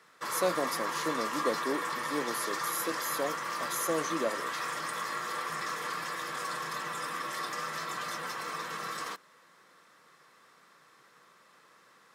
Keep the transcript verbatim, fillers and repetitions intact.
cinquante-cinq chemin du Bateau, zéro sept sept cents à Saint-Gilles-Ardèche.